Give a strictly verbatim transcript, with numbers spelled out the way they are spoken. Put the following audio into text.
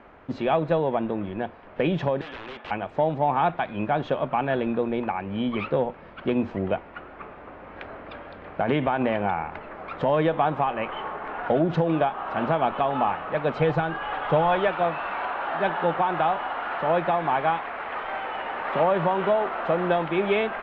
現時歐洲嘅運動員咧，比賽都用呢板啊，放放下突然間削一板咧，令到你難以亦都應付㗎。但係呢板靚啊！再一板發力，好衝㗎！陳七華救埋一個車身，再一個一個關鬥，再救埋㗎，再放高，盡量表演。